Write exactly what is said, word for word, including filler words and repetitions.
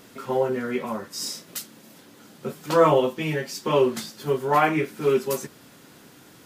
culinary arts. The thrill of being exposed to a variety of foods was